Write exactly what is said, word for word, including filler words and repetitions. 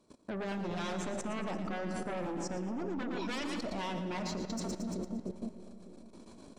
around the eyes. That's all that gold foiling. So you really don't have to add much. It just